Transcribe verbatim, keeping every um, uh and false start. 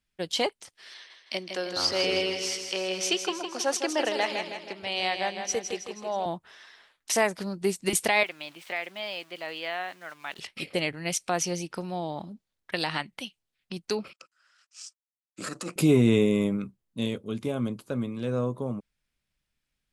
crochet. Entonces, eh, sí, como cosas que me relajen, que me hagan sentir como, o sea, como dis- distraerme, distraerme de, de la vida normal y tener un espacio así como relajante. ¿Y tú? Fíjate que eh, últimamente también le he dado como